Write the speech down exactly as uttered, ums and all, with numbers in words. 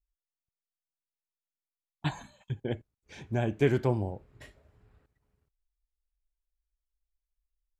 泣いてると思